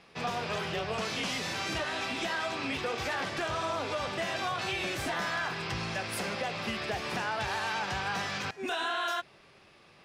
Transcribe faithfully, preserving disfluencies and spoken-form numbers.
このように悩みとかどうでもいいさ夏が来たから